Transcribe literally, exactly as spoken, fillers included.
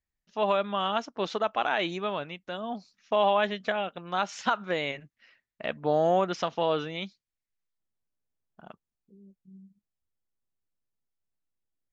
Forró é massa, pô, eu sou da Paraíba, mano. Então, forró a gente já nasce sabendo. É bom dançar um forrozinho, hein? Ah,